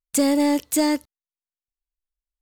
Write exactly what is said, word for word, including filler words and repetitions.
Da da da